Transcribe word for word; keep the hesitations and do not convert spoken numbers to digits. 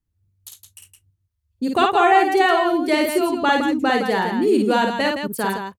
Ìkọ́kọrẹ́ jẹ́ oúnjẹ tí ó gbajúgbajà ní ìlú Abẹ́òkúta.